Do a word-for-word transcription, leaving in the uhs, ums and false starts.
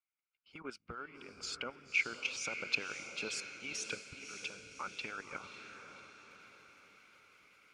He was buried in Stone Church Cemetery just east of Beaverton, Ontario.